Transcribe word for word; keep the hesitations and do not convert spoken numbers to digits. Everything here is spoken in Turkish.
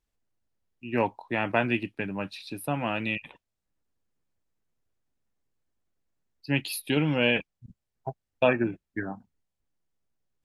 Yok yani ben de gitmedim açıkçası ama hani gitmek istiyorum ve çok güzel gözüküyor.